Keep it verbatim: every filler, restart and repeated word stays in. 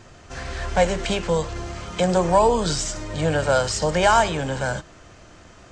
by the people in the Rose universe or the I universe.